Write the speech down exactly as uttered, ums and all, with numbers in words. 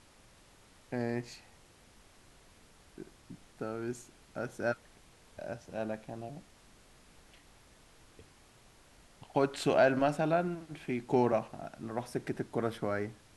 ماشي. طب اس- اسألك اسألك انا بقى. خد سؤال مثلا في كورة، نروح سكة الكورة شوية.